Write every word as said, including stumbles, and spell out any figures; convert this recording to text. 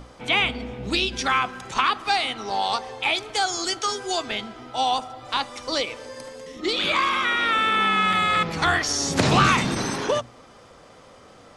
Then we dropped Papa-in-law and the little woman off a cliff. Yeah! Curse splat!